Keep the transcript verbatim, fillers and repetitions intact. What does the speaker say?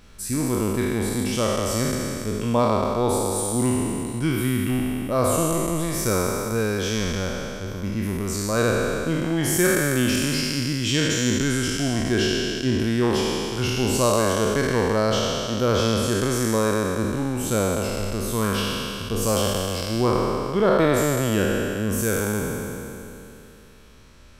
Silva ter conseguido estar presente a tomada de posse do seguro devido à sobreposição da agenda. A comitiva brasileira inclui sete ministros e dirigentes de empresas públicas, entre eles responsáveis da Petrobras e da Agência Brasileira de Promoção das Exportações. A passagem por Lisboa dura apenas um dia, encerra